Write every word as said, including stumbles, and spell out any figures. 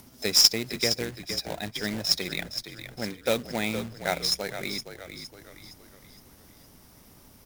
They stayed together until entering the stadium, when Doug Wayne got a slight lead.